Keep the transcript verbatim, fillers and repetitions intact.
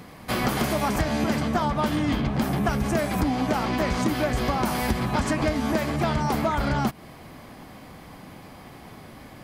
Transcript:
Toda sempre estava ali, tan segura de si mesma, a seguir de cara a barra.